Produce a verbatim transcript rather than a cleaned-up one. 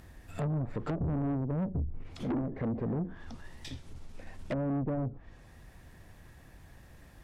Oh, I forgot the name of that. It might come to me. And uh,